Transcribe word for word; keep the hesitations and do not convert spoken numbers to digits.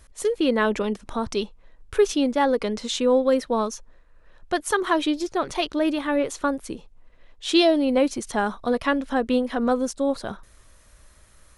Cynthia now joined the party, pretty and elegant as she always was, but somehow she did not take Lady Harriet's fancy. She only noticed her on account of her being her mother's daughter.